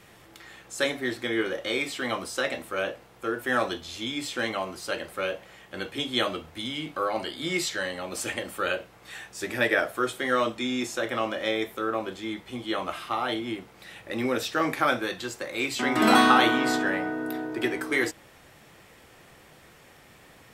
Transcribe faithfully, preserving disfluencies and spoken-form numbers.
Second finger is going to go to the A string on the second fret, third finger on the G string on the second fret, and the pinky on the B or on the E string on the second fret. So you kind of got first finger on D, second on the A, third on the G, pinky on the high E, and you want to strum kind of the, just the A string to the high E string to get the clear.